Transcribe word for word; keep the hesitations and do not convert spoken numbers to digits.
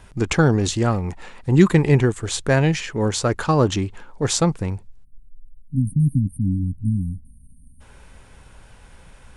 The term is young, and you can enter for Spanish or psychology or something.